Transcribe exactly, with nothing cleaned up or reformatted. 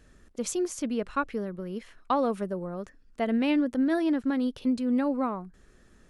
There seems to be a popular belief, all over the world, that a man with a million of money can do no wrong.